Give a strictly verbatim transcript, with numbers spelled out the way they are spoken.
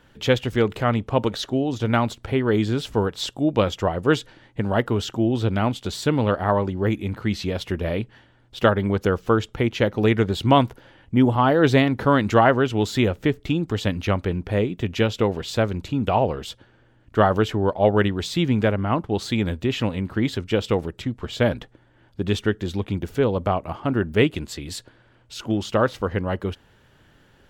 Chesterfield County Public Schools announced pay raises for its school bus drivers. Henrico Schools announced a similar hourly rate increase yesterday. Starting with their first paycheck later this month, new hires and current drivers will see a fifteen percent jump in pay to just over seventeen dollars. Drivers who are already receiving that amount will see an additional increase of just over two percent. The district is looking to fill about one hundred vacancies. School starts for Henrico